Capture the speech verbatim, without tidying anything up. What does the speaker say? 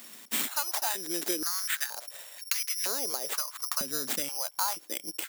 Sometimes, Mister Longstaff, I deny myself the pleasure of saying what I think.